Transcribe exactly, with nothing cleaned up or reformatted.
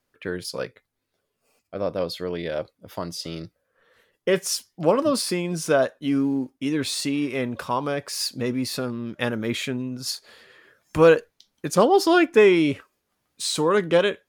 characters. Like, I thought that was really a, a fun scene. It's one of those scenes that you either see in comics, maybe some animations, but it's almost like they sort of get it